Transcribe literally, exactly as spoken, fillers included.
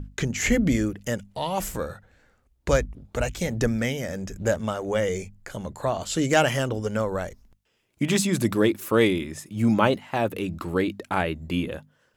contribute and offer, but but I can't demand that my way come across. So you got to handle the no right. You just used a great phrase. You might have a great idea.